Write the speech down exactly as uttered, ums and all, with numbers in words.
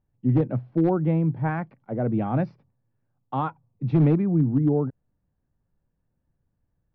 You're getting a four-game pack. I got to be honest. Uh, Jim, maybe we reorganize.